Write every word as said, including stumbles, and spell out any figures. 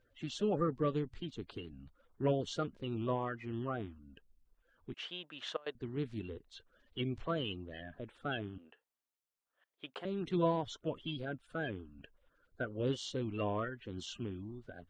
she saw her brother Peterkin roll something large and round, which he beside the rivulet, in playing there, had found. He came to ask what he had found, that was so large and smooth, and